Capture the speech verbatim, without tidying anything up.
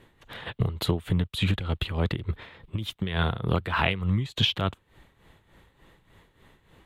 Und so findet Psychotherapie heute eben nicht mehr so geheim und mystisch statt.